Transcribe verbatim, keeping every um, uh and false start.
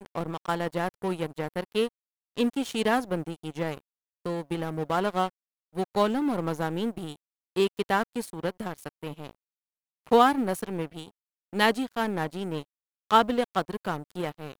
اور مقالہ جات کو یکجا کر کے ان کی شیراز بندی کی جائے تو بلا مبالغہ وہ کالم اور مضامین بھی ایک کتاب کی صورت دھار سکتے ہیں۔ کھوار نثر میں بھی ناجی خان ناجی نے قابل قدر کام کیا ہے۔